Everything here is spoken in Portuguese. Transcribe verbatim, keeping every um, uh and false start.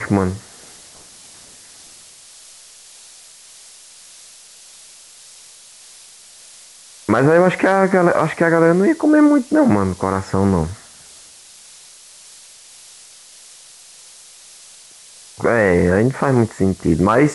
Mano. Mas aí eu acho que a galera, acho que a galera não ia comer muito não, mano, coração não. É, aí não faz muito sentido, mas